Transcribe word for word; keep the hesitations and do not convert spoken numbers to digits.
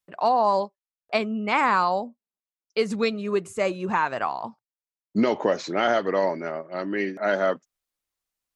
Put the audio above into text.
it all, and now is when you would say you have it all? No question. I have it all now. I mean, I have